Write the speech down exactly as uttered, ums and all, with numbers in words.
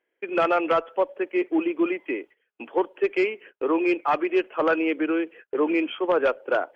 নানান রাজপথ থেকে অলিগলিতে ভোর থেকেই রঙিন আবিরের থালা নিয়ে বেরোয় রঙিন শোভাযাত্রা।